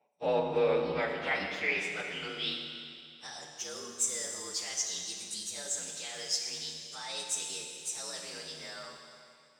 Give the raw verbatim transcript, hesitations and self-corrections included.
Or, uh, you know, if it got you curious about the movie, uh, go to Holotrash Game, get the details on the Gallows screening, buy a ticket, tell everyone you know.